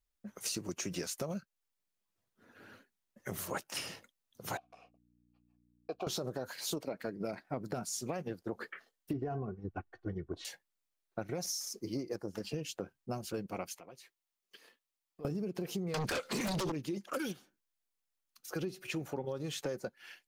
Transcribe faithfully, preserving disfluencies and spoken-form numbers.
всего чудесного. Вот. Вот. Это то самое, как с утра, когда об нас с вами вдруг физиономии так кто-нибудь раз, и это означает, что нам с вами пора вставать. Владимир Трохименко, добрый день. Скажите, почему Формула один считается